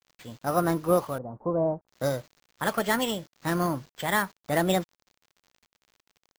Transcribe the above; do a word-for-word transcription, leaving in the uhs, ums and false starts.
آقا من گوه خوردم خوبه؟ حالا کجا میری؟ همون. چرا؟ دارم میرم